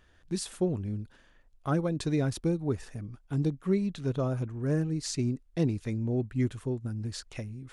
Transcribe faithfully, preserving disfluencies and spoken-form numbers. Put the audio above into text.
This forenoon I went to the iceberg with him, and agreed that I had rarely seen anything more beautiful than this cave.